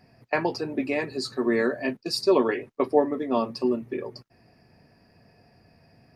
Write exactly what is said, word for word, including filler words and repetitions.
Hamilton began his career at Distillery before moving on to Linfield.